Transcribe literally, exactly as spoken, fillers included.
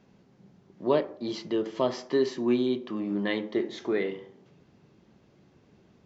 What IS The fastest Way to United Square